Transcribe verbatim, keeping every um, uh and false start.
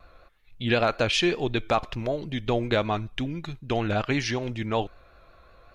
Il est rattaché au département du Donga Mantung dans la région du Nord.